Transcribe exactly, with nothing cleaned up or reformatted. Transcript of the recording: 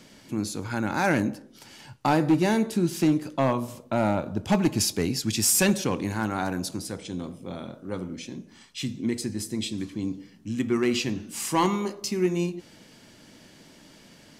of Hannah Arendt, I began to think of uh, the public space, which is central in Hannah Arendt's conception of uh, revolution. She makes a distinction between liberation from tyranny